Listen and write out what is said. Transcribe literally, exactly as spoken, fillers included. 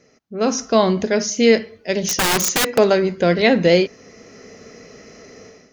Lo scontro si risolse con la vittoria dei